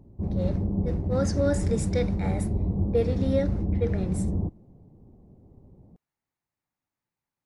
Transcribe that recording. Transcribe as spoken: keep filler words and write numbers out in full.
The cause was listed as delirium tremens.